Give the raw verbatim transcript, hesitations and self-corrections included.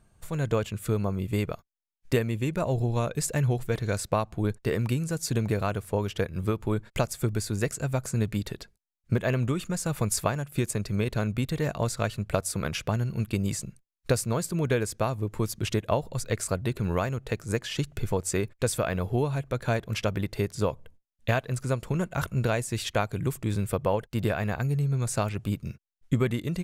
von der deutschen Firma Miweber. Der Miweber Aurora ist ein hochwertiger Spa-Pool, der im Gegensatz zu dem gerade vorgestellten Whirlpool Platz für bis zu sechs Erwachsene bietet. Mit einem Durchmesser von zweihundertvier Zentimetern bietet er ausreichend Platz zum Entspannen und Genießen. Das neueste Modell des Spa-Whirlpools besteht auch aus extra dickem Rhinotech sechs Schicht P V C, das für eine hohe Haltbarkeit und Stabilität sorgt. Er hat insgesamt hundertachtunddreißig starke Luftdüsen verbaut, die dir eine angenehme Massage bieten. Über die